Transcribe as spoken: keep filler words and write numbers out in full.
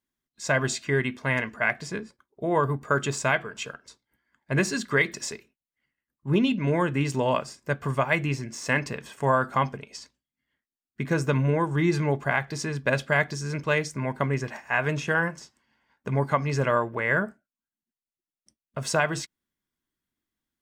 cybersecurity plan and practices, or who purchase cyber insurance. And this is great to see. We need more of these laws that provide these incentives for our companies. Because the more reasonable practices, best practices in place, the more companies that have insurance, the more companies that are aware of cybersecurity,